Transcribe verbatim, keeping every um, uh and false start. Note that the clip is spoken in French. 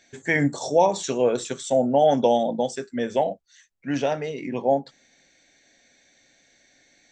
fait une croix sur, sur son nom dans, dans cette maison. Plus jamais il rentre.